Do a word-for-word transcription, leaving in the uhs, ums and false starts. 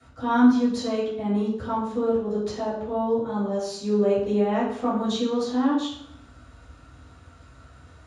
Can't you take any comfort with a tadpole unless you laid the egg from which he was hatched?